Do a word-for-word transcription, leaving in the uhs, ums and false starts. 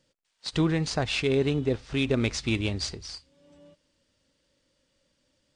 Students are sharing their freedom experiences.